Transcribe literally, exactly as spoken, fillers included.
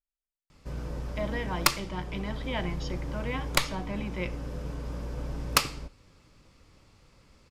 Erregai eta energiaren sektorea satelite